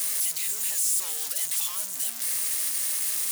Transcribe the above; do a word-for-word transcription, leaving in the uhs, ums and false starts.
and who has sold and pawned them?